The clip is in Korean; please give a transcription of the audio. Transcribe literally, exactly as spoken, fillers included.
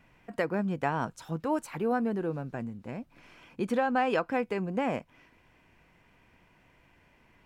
다고 합니다. 저도 자료 화면으로만 봤는데 이 드라마의 역할 때문에